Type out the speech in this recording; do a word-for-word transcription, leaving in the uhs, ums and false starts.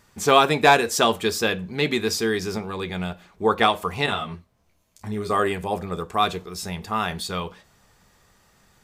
So I think that itself just said maybe this series isn't really going to work out for him. And he was already involved in another project at the same time. So